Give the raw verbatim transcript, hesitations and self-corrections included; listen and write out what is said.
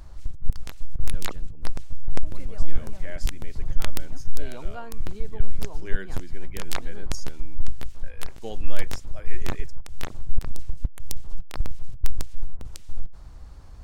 No, gentlemen. You know, Cassidy made the comments that um, you know, he's cleared, so he's going to get his minutes, and uh, Golden Knights, it, it, it's